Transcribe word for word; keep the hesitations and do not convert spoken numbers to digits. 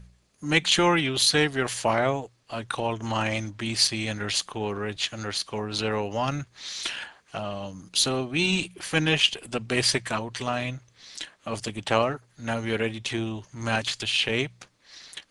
Make sure you save your file. I called mine bc underscore rich underscore zero one. Um, so we finished the basic outline of the guitar. Now we are ready to match the shape.